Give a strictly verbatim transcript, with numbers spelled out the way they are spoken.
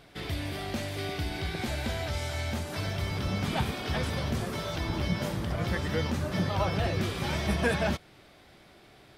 I just picked a good one. Oh, hey.